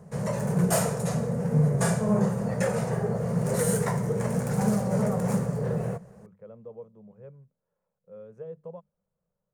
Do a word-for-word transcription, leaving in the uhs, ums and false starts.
والكلام ده برضو مهم. آه زائد طبعا